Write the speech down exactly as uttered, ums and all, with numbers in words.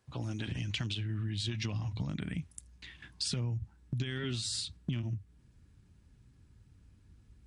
alkalinity in terms of your residual alkalinity. So there's, you know,